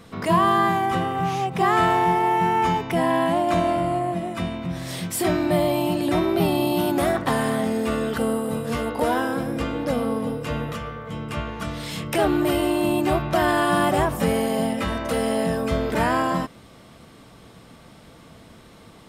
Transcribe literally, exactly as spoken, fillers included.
Cae, cae, cae, se me ilumina algo cuando camino para verte un rato.